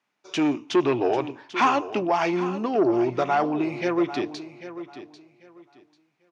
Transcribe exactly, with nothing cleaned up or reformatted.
to, to the Lord, how do I know that I will inherit it?